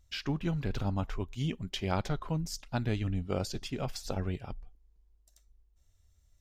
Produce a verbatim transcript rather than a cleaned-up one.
Studium der Dramaturgie und Theaterkunst an der University of Surrey ab.